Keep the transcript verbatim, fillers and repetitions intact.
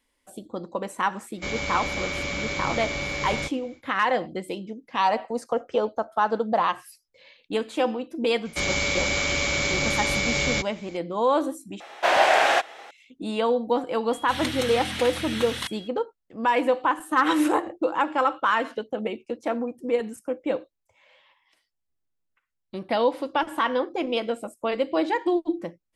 assim, quando começava o signo e tal, falando signo e tal, né? Aí tinha um cara, um desenho de um cara com um escorpião tatuado no braço. E eu tinha muito medo de escorpião. Eu pensava, esse bicho não é venenoso, esse bicho... E eu, eu gostava de ler as coisas sobre o meu signo, mas eu passava aquela página também, porque eu tinha muito medo do escorpião. Então eu fui passar a não ter medo dessas coisas depois de adulta.